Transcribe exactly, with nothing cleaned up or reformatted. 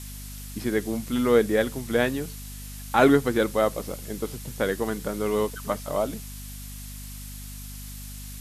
y si te cumple lo del día del cumpleaños, algo especial pueda pasar. Entonces te estaré comentando luego qué pasa, ¿vale?